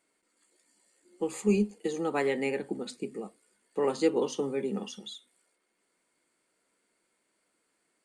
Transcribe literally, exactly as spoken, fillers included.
El fruit és una baia negra comestible, però les llavors són verinoses.